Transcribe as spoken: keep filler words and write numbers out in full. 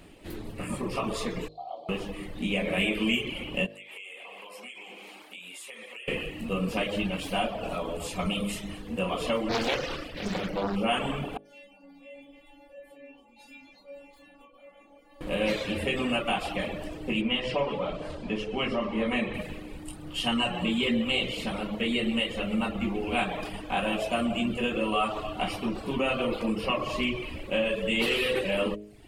nosaltres sempre i agrair-li que el dos mil i sempre doncs, hagin estat els amics de la Seu Bugo recolzant eh, i fent una tasca primer sorda, després òbviament s'ha anat veient més, s'ha anat veient més, s'han anat divulgant. Ara estan dintre de l'estructura del consorci eh, del